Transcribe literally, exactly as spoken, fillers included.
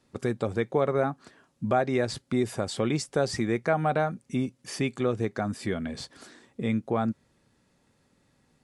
cuartetos de cuerda, varias piezas solistas y de cámara y ciclos de canciones. En cuanto